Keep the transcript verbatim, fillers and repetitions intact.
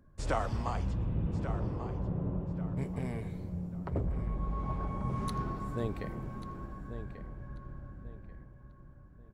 Star might. Star might. Star might. Thinking. Thinking.